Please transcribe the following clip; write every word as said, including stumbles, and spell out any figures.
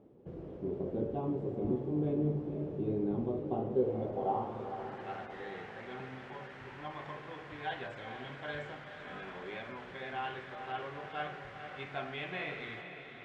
Nos acercamos, hacemos convenio y en ambas partes mejorar para que tengan un mejor, una mejor productividad, ya sea una empresa, en el gobierno federal, estatal o local, y también eh,